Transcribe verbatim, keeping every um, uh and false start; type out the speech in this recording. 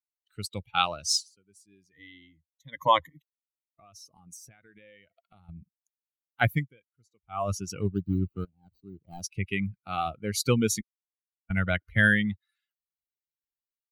Crystal Palace. So this is a ten o'clock us on Saturday. Um, I think that Crystal Palace is overdue for an absolute ass kicking. Uh, they're still missing center back pairing.